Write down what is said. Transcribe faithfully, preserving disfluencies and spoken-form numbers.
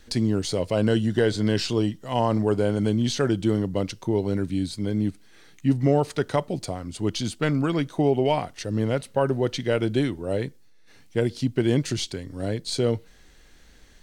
yourself. I know you guys initially on were then, and then you started doing a bunch of cool interviews, and then you've you've morphed a couple times, which has been really cool to watch. I mean, that's part of what you got to do, right? You got to keep it interesting, right? So